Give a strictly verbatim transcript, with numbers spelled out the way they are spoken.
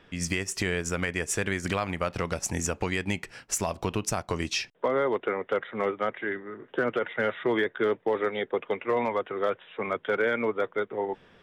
Izvijestio je za Medija servis glavni vatrogasni zapovjednik Slavko Tucaković. Pa evo trenutačno, znači trenutačno još uvijek požar nije pod kontrolom, vatrogasci su na terenu, dakle ovo